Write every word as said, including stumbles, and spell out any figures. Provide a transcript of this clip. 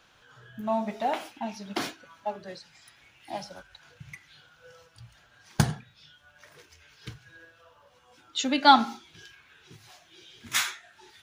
No बेटा ऐसे रख दो, इसे ऐसे रख दो। शुभी काम